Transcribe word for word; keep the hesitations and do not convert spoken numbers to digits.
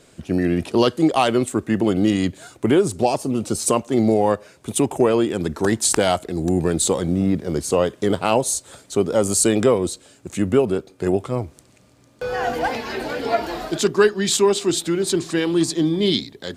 community, collecting items for people in need, but it has blossomed into something more. Principal Coeli and the great staff in Woburn saw a need and they saw it in-house. So as the saying goes, if you build it, they will come. It's a great resource for students and families in need. At